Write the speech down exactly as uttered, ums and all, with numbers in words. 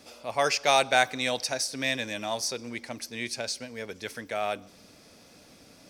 a harsh God back in the Old Testament, and then all of a sudden we come to the New Testament, we have a different God.